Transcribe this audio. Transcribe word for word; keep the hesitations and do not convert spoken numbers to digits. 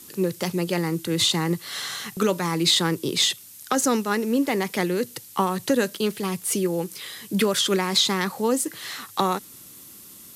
nőttek meg jelentősen globálisan is. Azonban mindenek előtt a török infláció gyorsulásához a